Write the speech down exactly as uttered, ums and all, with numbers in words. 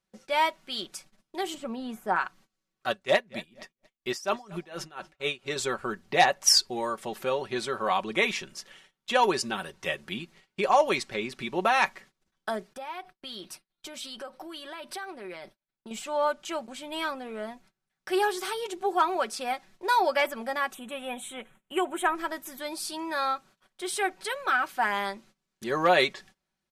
Deadbeat 那是什么意思啊？ A deadbeat is someone who does not pay his or her debts or fulfill his or her obligations. Joe is not a deadbeat. He always pays people back. A deadbeat 就是一个故意赖账的人。你说 Joe 不是那样的人，可要是他一直不还我钱，那我该怎么跟他提这件事，又不伤他的自尊心呢？这事儿真麻烦。You're right.